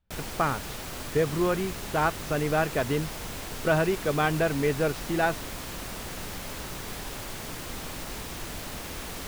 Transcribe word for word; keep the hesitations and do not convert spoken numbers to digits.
पाँच फेब्रुअरी सात शनिबारका दिन प्रहरी कमान्डर मेजर सिलास